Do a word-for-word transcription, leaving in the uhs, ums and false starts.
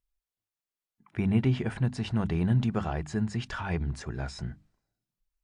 Venedig öffnet sich nur denen, die bereit sind, sich treiben zu lassen.